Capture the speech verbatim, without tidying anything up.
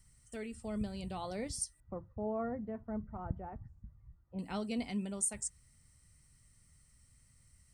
thirty-four million dollars for four different projects in Elgin and Middlesex